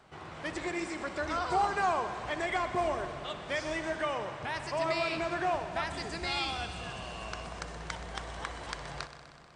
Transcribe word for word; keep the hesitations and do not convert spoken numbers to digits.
They took it easy for thirty-four, oh. no, and they got bored. Oh. They didn't leave their goal. Pass it oh, to me. Another goal. Pass it to me.